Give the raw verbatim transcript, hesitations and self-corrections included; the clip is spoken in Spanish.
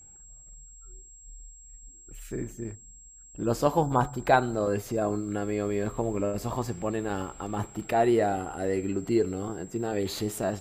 Sí, sí. Los ojos masticando, decía un amigo mío. Es como que los ojos se ponen a, a masticar y a, a deglutir, ¿no? Tiene una belleza